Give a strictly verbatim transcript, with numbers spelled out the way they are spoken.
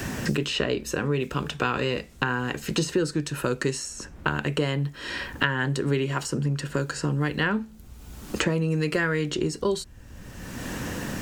in good shape, so I'm really pumped about it. Uh, it just feels good to focus uh, again and really have something to focus on right now. Training in the garage is also